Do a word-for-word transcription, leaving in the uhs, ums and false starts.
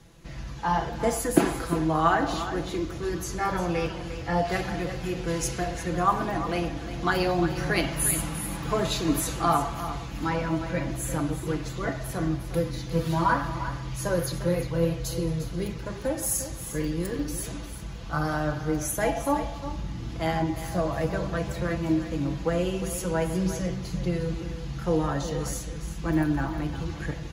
Uh, this is a collage which includes not only uh, decorative papers but predominantly my own prints, portions of my own prints, some of which worked, some of which did not. So it's a great way to repurpose, reuse, uh, recycle, and so I don't like throwing anything away, so I use it to do collages when I'm not making print.